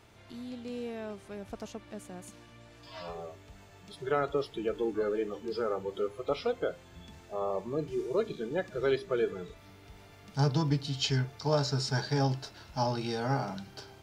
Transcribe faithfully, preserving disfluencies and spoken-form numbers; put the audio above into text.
или в Photoshop эс эс? Несмотря на то, что я долгое время уже работаю в Photoshop, многие уроки для меня оказались полезными. Adobe Teacher classes are held all year round.